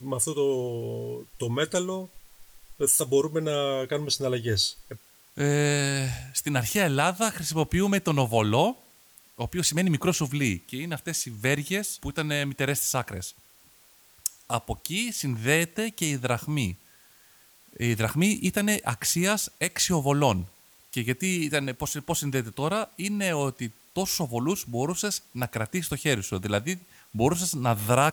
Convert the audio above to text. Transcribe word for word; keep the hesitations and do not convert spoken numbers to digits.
με αυτό το, το μέταλλο θα μπορούμε να κάνουμε συναλλαγές. Ε, στην αρχαία Ελλάδα χρησιμοποιούμε τον οβολό, ο οποίος σημαίνει μικρό σουβλί, και είναι αυτές οι βέργες που ήταν μητερές στις άκρες. Από εκεί συνδέεται και η δραχμή. Η δραχμή ήταν αξίας έξι οβολών. Και γιατί ήταν, πώς, πώς συνδέεται τώρα, είναι ότι τόσους οβολούς μπορούσες να κρατήσεις στο χέρι σου. Δηλαδή μπορούσες να δράξεις